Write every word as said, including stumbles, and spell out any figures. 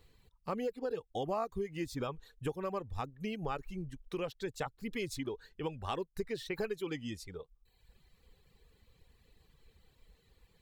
আমি একেবারে অবাক হয়ে গিয়েছিলাম যখন আমার ভাগ্নি মার্কিন যুক্তরাষ্ট্রে চাকরি পেয়েছিল এবং ভারত থেকে সেখানে চলে গিয়েছিল।